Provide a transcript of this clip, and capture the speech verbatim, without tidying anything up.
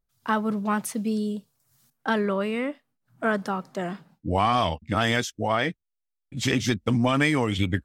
I would want to be a lawyer or a doctor. Wow. Can I ask why? Is, is it the money or is it the